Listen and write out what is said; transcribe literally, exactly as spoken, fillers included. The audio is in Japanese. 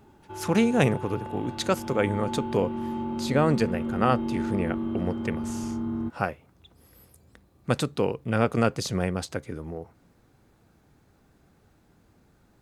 それ以外のことでこう打ち勝つとかいうのはちょっと違うんじゃないかなっていうふうには思ってます。はい。まあちょっと長くなってしまいましたけども、